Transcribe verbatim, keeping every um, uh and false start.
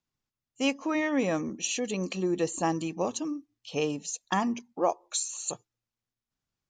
The aquarium should include a sandy bottom, caves and rocks.